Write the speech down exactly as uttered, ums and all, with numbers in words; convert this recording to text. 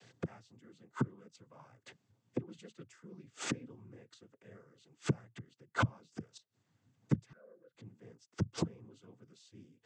Passengers and crew had survived. It was just a truly fatal mix of errors and factors that caused this. The tower was convinced the plane was over the sea,